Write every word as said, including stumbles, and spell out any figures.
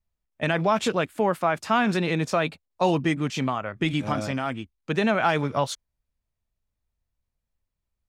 And I'd watch it like four or five times and, and it's like, oh, Big Uchimata, Big Ippon Seinagi. But then I, I would also